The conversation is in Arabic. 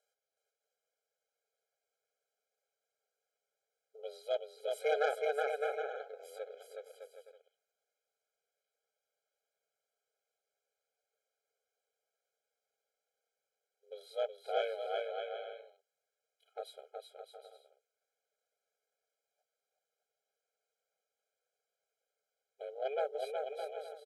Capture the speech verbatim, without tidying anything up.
بالظبط فينا فينا بالظبط. ايوه ايوه ايوه حصل حصل حصل والله. بس والله